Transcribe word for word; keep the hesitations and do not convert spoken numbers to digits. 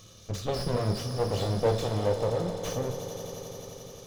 Els tres noms representats en l'òpera són